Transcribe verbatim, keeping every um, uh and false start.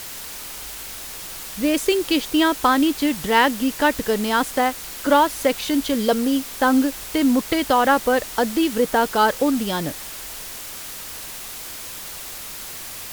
Racing किश्तियां पानी च ड्रैग गी घट्ट करने आस्तै क्रास सैक्शन च लम्मी, तंग ते मुट्टे तौरा पर अद्धी वृत्ताकार होंदियां न।